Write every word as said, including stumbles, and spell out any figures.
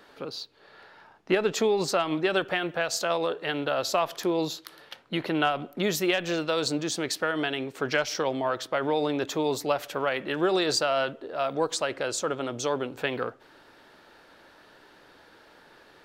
The other tools, um, the other pan pastel and uh, soft tools, you can uh, use the edges of those and do some experimenting for gestural marks by rolling the tools left to right. It really is, uh, uh, works like a sort of an absorbent finger.